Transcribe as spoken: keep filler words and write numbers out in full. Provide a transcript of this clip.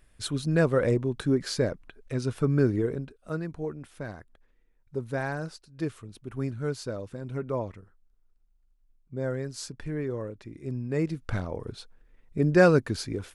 was never able to accept as a familiar and unimportant fact the vast difference between herself and her daughter. Marian's superiority in native powers, in delicacy of